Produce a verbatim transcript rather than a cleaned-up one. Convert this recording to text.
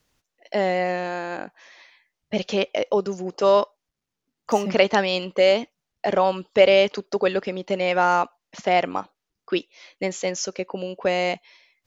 eh, perché eh, ho dovuto concretamente rompere tutto quello che mi teneva ferma qui, nel senso che comunque